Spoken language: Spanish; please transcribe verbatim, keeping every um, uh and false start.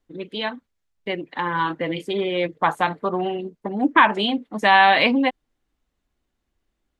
mi tía, ten- ah, tenés que pasar por un, como un jardín, o sea, es un